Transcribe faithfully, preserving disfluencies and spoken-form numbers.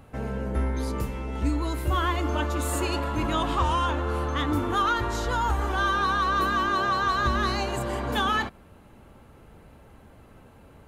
You will find what you seek with your heart and not your eyes. Not